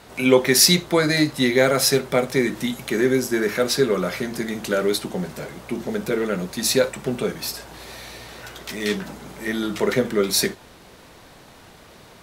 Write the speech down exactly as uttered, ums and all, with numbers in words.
Lo que sí puede llegar a ser parte de ti y que debes de dejárselo a la gente bien claro es tu comentario. Tu comentario a la noticia, tu punto de vista. Eh, el, por ejemplo, el sector